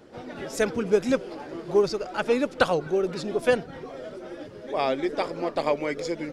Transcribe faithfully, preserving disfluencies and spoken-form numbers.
simple beeg lépp góor a affaire yëpp taxaw góor a gis ñu ko fenn. waaw li tax moo taxaw mooy gisatuñ